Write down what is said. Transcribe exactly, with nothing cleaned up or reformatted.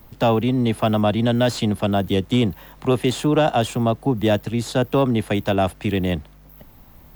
taoriny ny fanamarinana sy ny fanadihadiana. Profesora Asomakoa Beatrice tao amin'ny fahitalavim-pirenena.